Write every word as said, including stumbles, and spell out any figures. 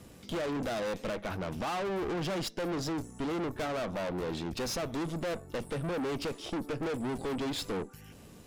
que ainda é pré-carnaval ou já estamos em pleno carnaval, minha gente? Essa dúvida é permanente aqui em Pernambuco, onde eu estou.